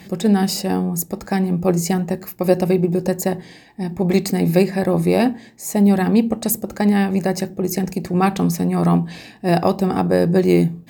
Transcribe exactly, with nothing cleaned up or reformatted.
Poczyna się spotkaniem policjantek w Powiatowej Bibliotece Publicznej w Wejherowie z seniorami. Podczas spotkania widać, jak policjantki tłumaczą seniorom o tym, aby byli